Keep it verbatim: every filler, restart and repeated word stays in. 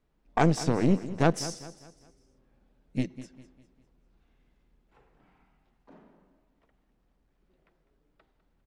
I'm sorry, that's it.